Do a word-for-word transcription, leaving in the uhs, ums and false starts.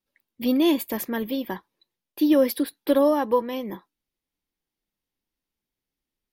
Vi ne estas malviva; tio estus tro abomena.